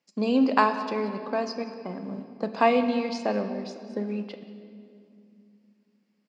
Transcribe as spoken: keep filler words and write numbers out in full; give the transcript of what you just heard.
Named after the Creswick family, the pioneer settlers of the region.